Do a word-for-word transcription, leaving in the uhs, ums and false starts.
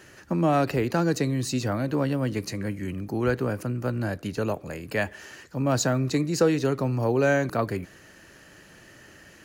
咁啊，其他嘅證券市場咧都係因為疫情嘅緣故咧，都係紛紛誒跌咗落嚟嘅。咁啊，上證之所以做得咁好咧，較其